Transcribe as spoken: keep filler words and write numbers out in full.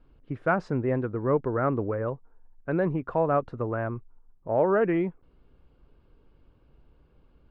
He fastened the end of the rope around the whale, and then he called out to the lamb, "All ready."